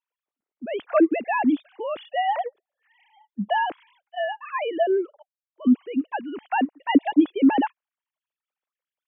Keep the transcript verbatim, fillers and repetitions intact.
Aber ich konnte mir gar nicht vorstellen, dass äh, Heilen umsingen, also das war einfach nicht in meiner